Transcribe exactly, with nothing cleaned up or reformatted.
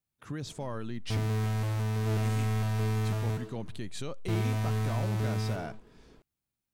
Chris Farley, Cheap. C'est pas plus compliqué que ça. Et par contre, ça,